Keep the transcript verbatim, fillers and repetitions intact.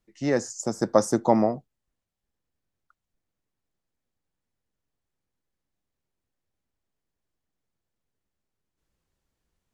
Qui est-ce? Ça s'est passé comment?